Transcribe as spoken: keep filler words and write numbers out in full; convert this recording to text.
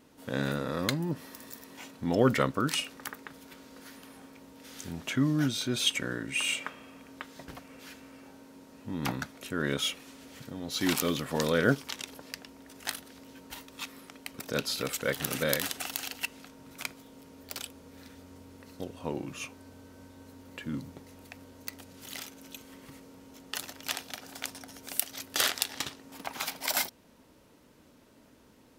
Um, more jumpers. And two resistors. Hmm, curious. And we'll see what those are for later. Put that stuff back in the bag. Little hose. Tube.